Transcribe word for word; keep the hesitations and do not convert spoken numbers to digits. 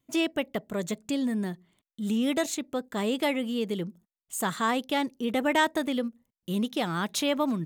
പരാജയപ്പെട്ട പ്രൊജക്ടിൽ നിന്ന് ലീഡർഷിപ്പ് കൈകഴുകിയതിലും സഹായിക്കാൻ ഇടപെടാത്തതിലും എനിക്ക് ആക്ഷേപമുണ്ട്.